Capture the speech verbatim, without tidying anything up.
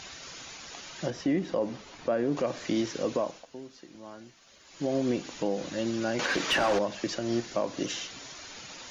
A series of biographies about Khoo Seok Wan, Wong Myint Vo, and Lai Keuk Cha was recently published.